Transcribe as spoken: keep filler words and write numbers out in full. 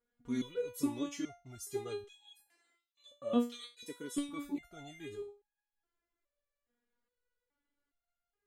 появляются ночью на стенах домов, но авторов этих рисунков никто не видел.